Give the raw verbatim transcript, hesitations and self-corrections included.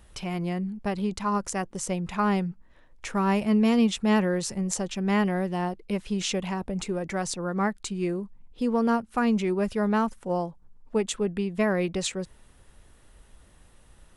Tanyan, but he talks at the same time. Try and manage matters in such a manner that if he should happen to address a remark to you, he will not find you with your mouth full, which would be very disrespectful.